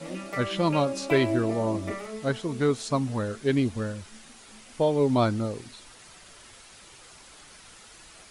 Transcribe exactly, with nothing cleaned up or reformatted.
I shall not stay here long. I shall go somewhere, anywhere. Follow my nose.